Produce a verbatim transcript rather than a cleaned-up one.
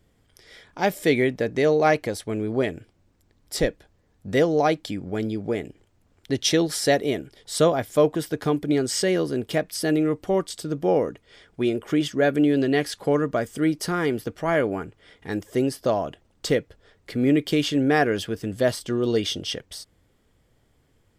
I figured that they'll like us when we win. Tip: they'll like you when you win. The chills set in, so I focused the company on sales and kept sending reports to the board. We increased revenue in the next quarter by three times the prior one, and things thawed. Tip: communication matters with investor relationships.